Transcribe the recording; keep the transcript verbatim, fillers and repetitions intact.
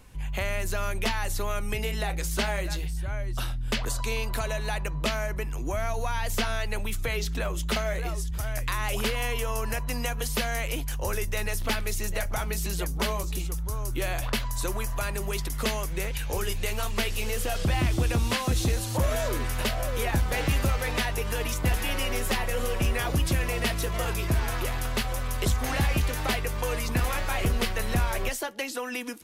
Hands on God, so I'm in it like a surgeon. Uh, the skin color like the bourbon, worldwide sign, and we face closed curtains. I hear you, nothing ever certain. Only thing that's promises, that promises are broken. Yeah, so we finding ways to cope there. Only thing I'm breaking is her back with emotions. Woo! Yeah, baby go bring out the goodie, stuck it in inside the hoodie. Now we turning out your boogie. Yeah, it's cool, I used to fight the bullies. Now I'm fighting with the law. I guess some things don't leave you.